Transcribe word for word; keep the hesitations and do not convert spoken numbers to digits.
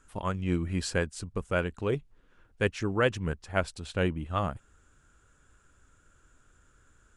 on you," he said sympathetically, "that your regiment has to stay behind."